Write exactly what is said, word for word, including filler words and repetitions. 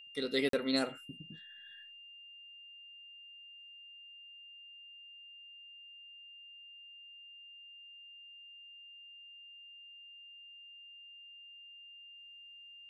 que lo tenés que terminar.